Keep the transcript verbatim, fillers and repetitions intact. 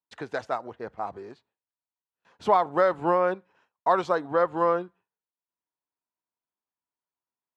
because that's not what hip-hop is. That's why Rev Run, artists like Rev Run,